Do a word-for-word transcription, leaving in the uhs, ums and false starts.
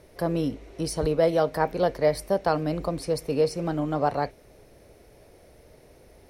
camí, i se li veia el cap i la cresta talment com si estiguéssim en una barraca.